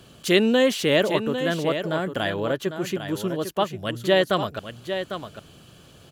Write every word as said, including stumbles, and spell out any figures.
Chennai share ऑटोंतल्यान वतना ड्रायव्हराचे कुशीक बसून वचपाक मज्जा येता म्हाका.